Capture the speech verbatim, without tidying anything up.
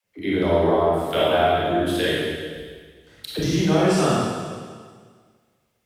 even though Iran fell out in the group stage. Did you notice, um